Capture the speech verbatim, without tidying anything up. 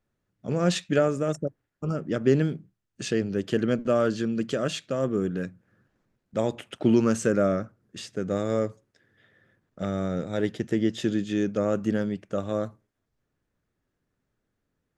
Ama aşk biraz daha sa- bana, ya benim şeyimde kelime dağarcığımdaki aşk daha böyle. Daha tutkulu mesela. İşte daha e, harekete geçirici, daha dinamik, daha